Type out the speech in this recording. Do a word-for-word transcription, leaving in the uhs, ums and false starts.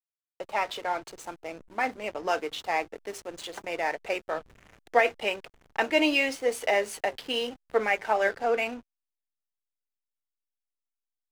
attach it onto something. Reminds me of a luggage tag, but this one's just made out of paper. Bright pink. I'm going to use this as a key for my color coding.